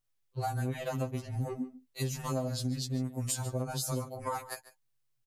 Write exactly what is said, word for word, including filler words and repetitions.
La nevera de Villena és una de les més ben conservades de la comarca.